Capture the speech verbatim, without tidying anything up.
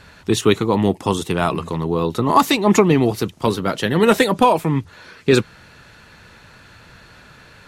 this week. I've got a more positive outlook on the world, and I think I'm trying to be more positive about Cheney. I mean, I think apart from... Here's a